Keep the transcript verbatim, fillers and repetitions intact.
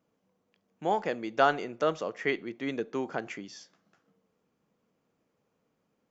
more can be done in terms of trade between the two countries